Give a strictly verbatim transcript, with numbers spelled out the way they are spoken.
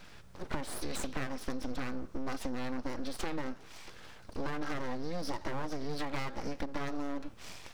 of course, some parents spend some time messing around with it and just trying to learn how to use it. There was a user guide that you could download